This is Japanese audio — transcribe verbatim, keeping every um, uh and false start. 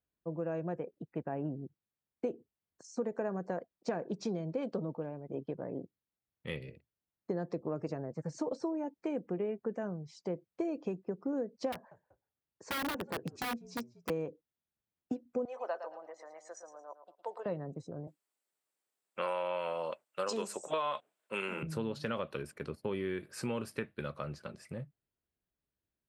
のぐらいまで行けばいい。で、それからまた、じゃあいちねんでどのぐらいまで行けばいい。ええ。ってなっていくわけじゃないですか。そう、そうやってブレイクダウンしてって、結局、じゃあ、そうなるといちにちって一歩二歩だと思うんですよね、進むの。一歩ぐらいなんですよね。ああ、なるほど。そこは、うん、想像してなかったですけど、そういうスモールステップな感じなんですね。